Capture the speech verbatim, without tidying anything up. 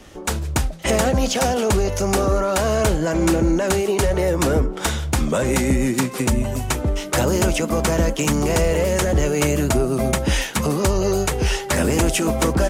Yani chalo with moro lando na viri na demam mai Kawero chopo kara kingereza de virugo oh Kawero chopo kara